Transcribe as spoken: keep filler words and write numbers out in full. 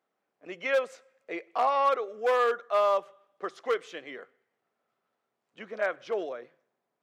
And he gives an odd word of prescription here. You can have joy